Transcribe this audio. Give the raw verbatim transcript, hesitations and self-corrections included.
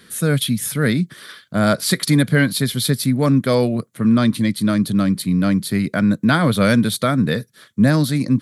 thirty-three, uh, sixteen appearances for City, one goal from nineteen eighty-nine to nineteen ninety. And now, as I understand it, Nelsy and